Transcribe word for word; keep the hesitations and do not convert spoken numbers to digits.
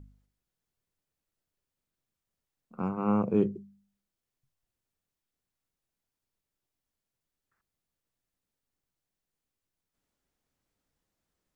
Ah, eh,